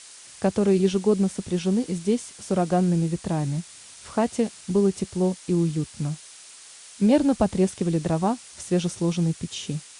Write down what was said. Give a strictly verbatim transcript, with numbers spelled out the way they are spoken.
которые ежегодно сопряжены здесь с ураганными ветрами. В хате было тепло и уютно. Мерно потрескивали дрова в свежесложенной печи.